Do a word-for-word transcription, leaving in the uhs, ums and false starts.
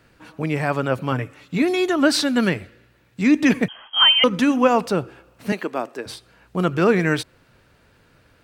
when you have enough money. You need to listen to me. You do, do well to think about this. When a billionaire's